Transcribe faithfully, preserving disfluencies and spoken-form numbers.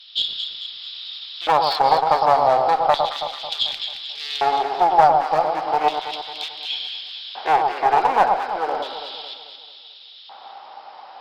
Biraz sonra kazanlarda kaç? Buradan sen yukarı. Evet, görelim mi? Görelim.